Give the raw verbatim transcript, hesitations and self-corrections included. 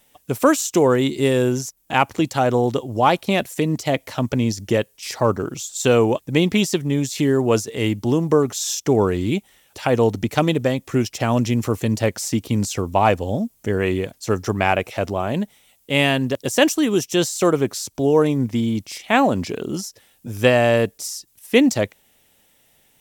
The first story is aptly titled, Why Can't FinTech Companies Get Charters? So the main piece of news here was a Bloomberg story titled, Becoming a Bank Proves Challenging for FinTech Seeking Survival. Very sort of dramatic headline. And essentially, it was just sort of exploring the challenges that FinTech